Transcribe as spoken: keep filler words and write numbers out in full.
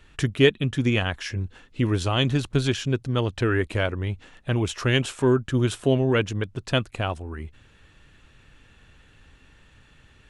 To get into the action, he resigned his position at the military academy and was transferred to his former regiment, the tenth Cavalry.